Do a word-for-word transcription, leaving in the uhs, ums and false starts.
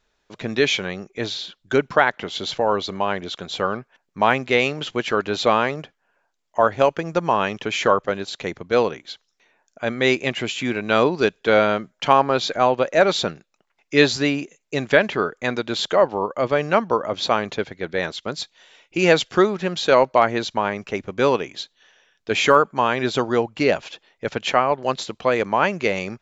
conditioning is good practice as far as the mind is concerned. Mind games, which are designed, are helping the mind to sharpen its capabilities. It may interest you to know that uh, Thomas Alva Edison is the inventor and the discoverer of a number of scientific advancements. He has proved himself by his mind capabilities. The sharp mind is a real gift. If a child wants to play a mind game